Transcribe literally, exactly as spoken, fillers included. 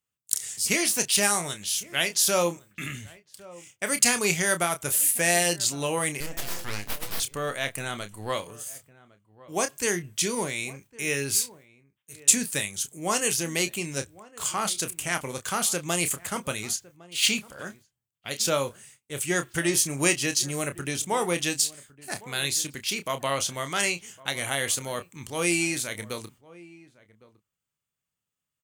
Here's the challenge, right? So every time we hear about the Fed's lowering interest rates to spur economic growth, what they're doing is two things. One is they're making the cost of capital, the cost of money for companies, cheaper, right? So if you're producing widgets and you want to produce more widgets, heck, money's super cheap. I'll borrow some more money. I can hire some more employees. I can build a